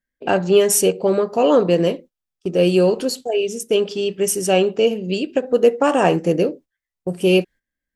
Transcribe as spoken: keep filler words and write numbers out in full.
a vir a ser como a Colômbia, né? Que daí outros países têm que precisar intervir para poder parar, entendeu? Porque